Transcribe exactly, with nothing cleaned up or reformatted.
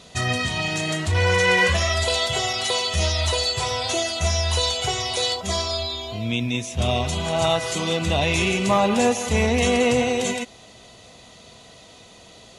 මිනිසා සුවඳයි මලසේ